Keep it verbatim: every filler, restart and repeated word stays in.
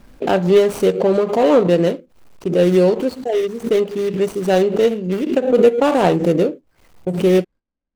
havia ser como a Colômbia, né? Que daí outros países têm que precisar intervir para poder parar, entendeu? Porque